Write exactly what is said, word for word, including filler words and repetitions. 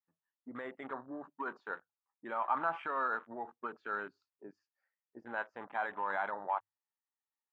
You may think of Wolf Blitzer. You know, I'm not sure if Wolf Blitzer is is is in that same category. I don't watch